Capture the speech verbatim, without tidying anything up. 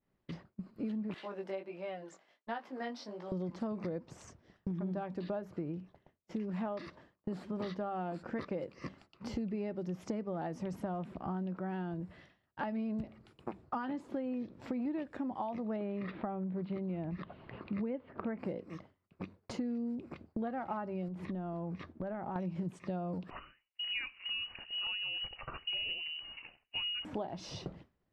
even before the day begins. Not to mention the little toe grips mm-hmm. from Doctor Busby to help this little dog, Cricket, to be able to stabilize herself on the ground. I mean, honestly, for you to come all the way from Virginia with Cricket to let our audience know, let our audience know, flesh,